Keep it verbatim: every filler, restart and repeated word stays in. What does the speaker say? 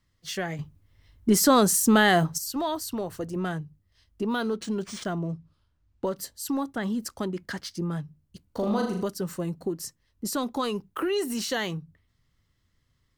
Try. The son smile small small for the man. The man no too notice am, but small time heat come dey catch the man. He comot the button for him coat. The sun come increase the shine.